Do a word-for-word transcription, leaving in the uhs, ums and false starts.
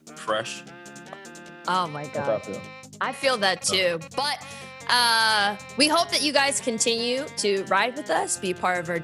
fresh. Oh my God. I feel. I feel that too. But uh, we hope that you guys continue to ride with us, be part of our